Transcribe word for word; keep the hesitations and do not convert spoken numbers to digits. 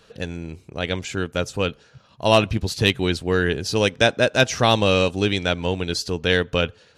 And like, I'm sure that's what a lot of people's takeaways were. So like that, that, that trauma of living that moment is still there. But